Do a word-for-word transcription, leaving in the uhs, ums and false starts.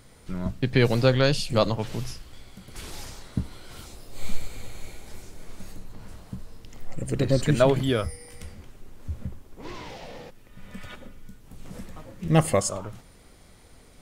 Ja. P P runter gleich, wir warten noch auf Boots. Da wird er natürlich genau hier. Na fast. Schade.